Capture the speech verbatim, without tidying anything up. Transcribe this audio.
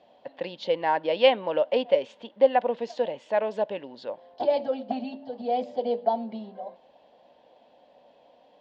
Attrice Nadia Iemmolo e i testi della professoressa Rosa Peluso. Chiedo il diritto di essere bambino.